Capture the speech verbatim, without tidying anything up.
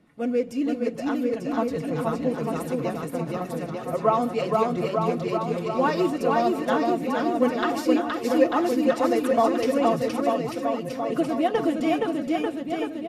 When we're dealing with the African continent, for example, around the idea, why is it about when actually, if we're honest with each other, it's about trade? Because at the end of the day,